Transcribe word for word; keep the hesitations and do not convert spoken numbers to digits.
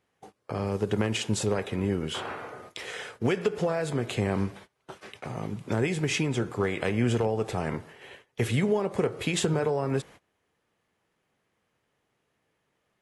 uh, the dimensions that I can use. With the PlasmaCam, um, now these machines are great. I use it all the time. If you want to put a piece of metal on this